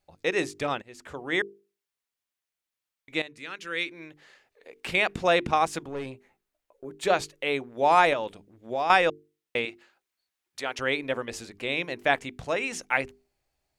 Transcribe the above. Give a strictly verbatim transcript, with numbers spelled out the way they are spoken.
It is done. His career, again, DeAndre Ayton can't play possibly just a wild, wild day. DeAndre Ayton never misses a game. In fact, he plays, I